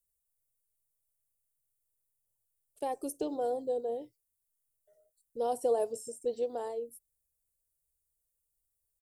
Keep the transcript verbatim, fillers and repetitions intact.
Vai acostumando, né? Nossa, eu levo susto demais.